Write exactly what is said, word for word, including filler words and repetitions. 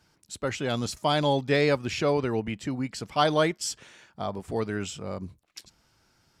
especially on this final day of the show. There will be two weeks of highlights uh, before there's um,